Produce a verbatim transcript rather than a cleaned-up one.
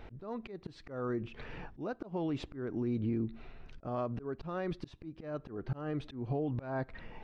Don't get discouraged. Let the Holy Spirit lead you. Uh, there were times to speak out. There were times to hold back.